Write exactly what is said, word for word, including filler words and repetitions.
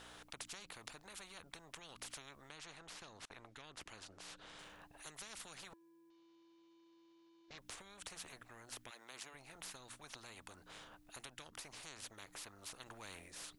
But Jacob had never yet been brought to measure himself in God's presence, and therefore he He proved his ignorance by measuring himself with Laban and adopting his maxims and ways.